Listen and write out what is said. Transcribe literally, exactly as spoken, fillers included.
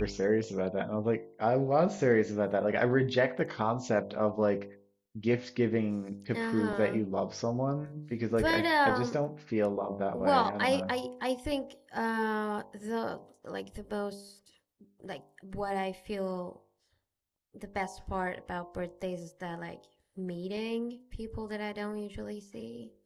We're serious about that. And I was like, I was serious about that. Like, I reject the concept of like gift giving to prove that Uh-huh. you love someone because like But I, I just um, don't feel love that way. I well, don't I know. I I think uh the like the most like what I feel the best part about birthdays is that like meeting people that I don't usually see.